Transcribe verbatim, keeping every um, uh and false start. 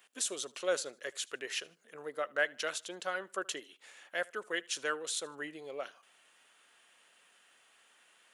This was a pleasant expedition, and we got back just in time for tea, after which there was some reading aloud.